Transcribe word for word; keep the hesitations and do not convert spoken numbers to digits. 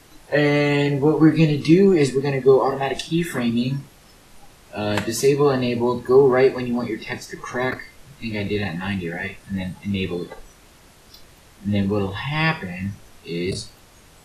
And what we're going to do is we're going to go automatic keyframing, uh, disable enabled, go right when you want your text to crack. I think I did at ninety, right? And then enable it. And then what will happen is